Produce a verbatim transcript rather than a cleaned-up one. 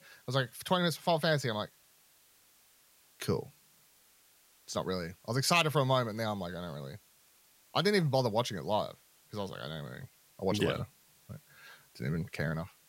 I was like, twenty minutes for Final Fantasy. I'm like, cool. It's not really. I was excited for a moment. Now I'm like, I don't really. I didn't even bother watching it live because I was like, I don't really. I'll watch it yeah. later. Like, didn't even care enough.